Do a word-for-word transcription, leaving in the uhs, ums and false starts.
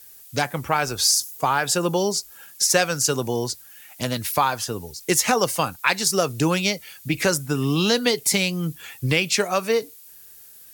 that comprise of five syllables, seven syllables, and then five syllables. It's hella fun. I just love doing it because the limiting nature of it